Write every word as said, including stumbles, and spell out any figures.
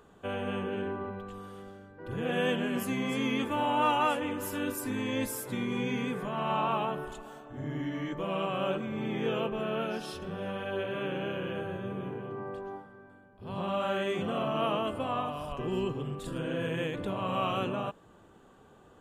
Denn sie weiß, es ist die Wacht über ihr bestellt. Einer wacht und trägt allein